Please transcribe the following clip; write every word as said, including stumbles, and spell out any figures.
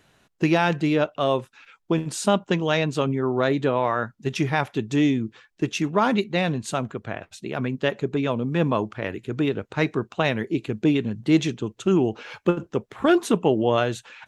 The idea of when something lands on your radar that you have to do, that you write it down in some capacity. I mean, that could be on a memo pad. It could be in a paper planner. It could be in a digital tool. But the principle was,